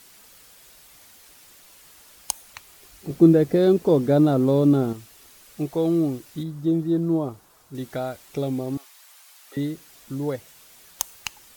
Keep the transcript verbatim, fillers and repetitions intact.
Ukundeke nko Ghana lona nko ngu i jenvie noa lika klamam be loue.